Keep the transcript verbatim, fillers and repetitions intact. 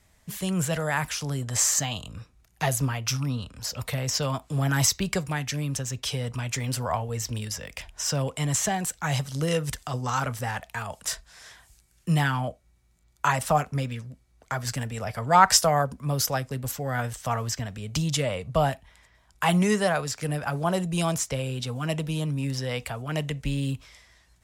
things that are actually the same as my dreams, okay? So when I speak of my dreams as a kid, my dreams were always music. So in a sense, I have lived a lot of that out. Now, I thought maybe I was going to be like a rock star, most likely, before I thought I was going to be a D J. But I knew that I was going to, I wanted to be on stage. I wanted to be in music. I wanted to be